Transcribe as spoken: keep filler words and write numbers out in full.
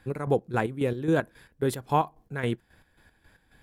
ระบบไหลเวียนเลือดโดยเฉพาะใน